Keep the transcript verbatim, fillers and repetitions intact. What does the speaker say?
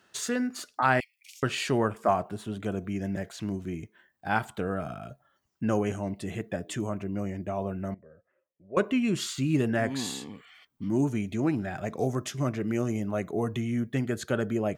Since I for sure thought this was gonna be the next movie after uh, No Way Home to hit that two hundred million dollar number, what do you see the next Mm. movie doing that? Like over two hundred million? Like, or do you think it's gonna be like